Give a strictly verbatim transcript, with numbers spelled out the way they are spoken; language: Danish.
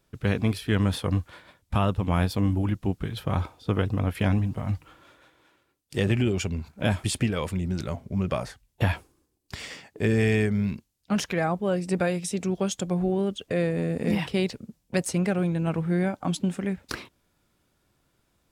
behandlingsfirma, som pegede på mig som mulig bopælsfar, så valgte man at fjerne mine børn. Ja, det lyder jo som ja. bespild af offentlige midler, umiddelbart. Ja. Øhm... Undskyld, jeg afbryder. Det er bare, jeg kan se, at du ryster på hovedet. Øh, ja. Kate, hvad tænker du egentlig, når du hører om sådan et forløb?